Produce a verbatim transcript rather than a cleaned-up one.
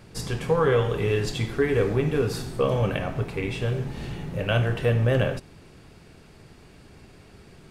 This tutorial is to create a Windows Phone application in under ten minutes.